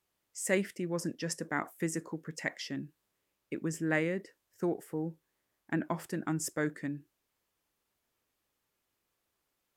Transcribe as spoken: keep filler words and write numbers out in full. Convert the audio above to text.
Safety wasn't just about physical protection. It was layered, thoughtful, and often unspoken.